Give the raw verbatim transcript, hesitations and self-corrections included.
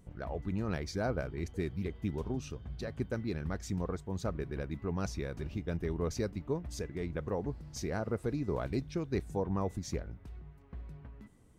la opinión aislada de este directivo ruso, ya que también el máximo responsable de la diplomacia del gigante euroasiático, Sergei Lavrov, se ha referido al hecho de forma oficial.